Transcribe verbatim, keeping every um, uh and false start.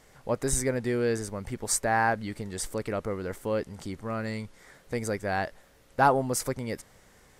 What this is going to do is, is when people stab, you can just flick it up over their foot and keep running, things like that. That one was flicking it